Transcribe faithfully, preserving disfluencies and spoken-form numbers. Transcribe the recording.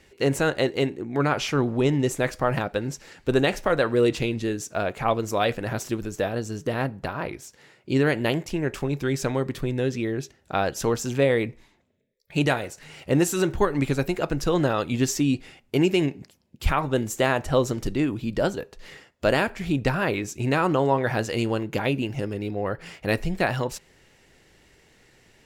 And, so, and and we're not sure when this next part happens, but the next part that really changes uh, Calvin's life, and it has to do with his dad, is his dad dies. Either at nineteen or twenty-three, somewhere between those years, uh, sources varied, he dies. And this is important because I think up until now, you just see anything Calvin's dad tells him to do, he does it. But after he dies, he now no longer has anyone guiding him anymore, and I think that helps